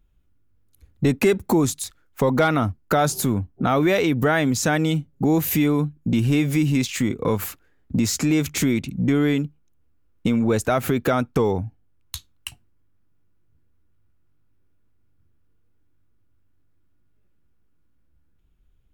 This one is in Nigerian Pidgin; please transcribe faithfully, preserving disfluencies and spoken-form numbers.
The Cape Coast for Ghana Castle na where Ibrahim Sani go feel the heavy history of the slave trade during im West African tour.